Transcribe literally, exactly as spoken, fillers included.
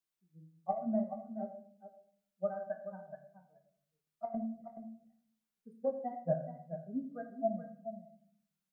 Automatic, automatic, what I said, what I said, um, um, what that does, that does, we break homework, homework.